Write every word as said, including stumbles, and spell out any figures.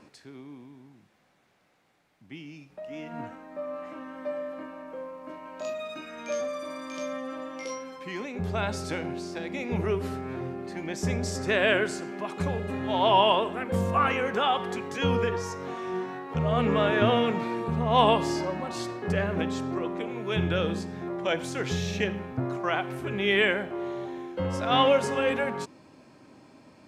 to begin. Peeling plaster, sagging roof, two missing stairs, a buckled wall. I'm fired up to do this, but on my own, oh, so much damage, broken windows, pipes are shit, crap veneer. It's hours later.